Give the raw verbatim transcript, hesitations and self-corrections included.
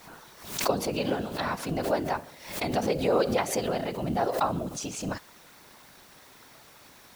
conseguirlo en una, a fin de cuentas. Entonces yo ya se lo he recomendado a muchísimas